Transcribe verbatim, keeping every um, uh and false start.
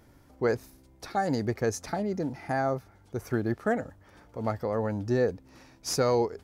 with Tiny because Tiny didn't have the three D printer, but Michael Irwin did. So